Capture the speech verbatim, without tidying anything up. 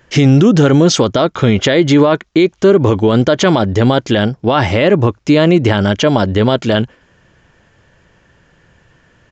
हिंदू धर्म स्वता खंयच्याय जिवाक एक तर भगवंताच्या माध्यमांतल्यान वा हेर भक्ती आनी ध्यानाच्या माध्यमांतल्यान